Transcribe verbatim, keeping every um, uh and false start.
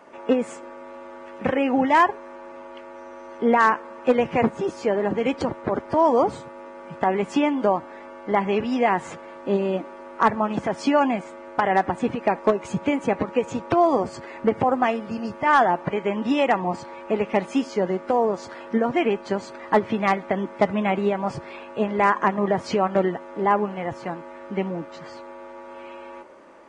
es regular la, el ejercicio de los derechos por todos, estableciendo las debidas eh, armonizaciones para la pacífica coexistencia, porque si todos de forma ilimitada pretendiéramos el ejercicio de todos los derechos, al final ten, terminaríamos en la anulación o la, la vulneración de muchos.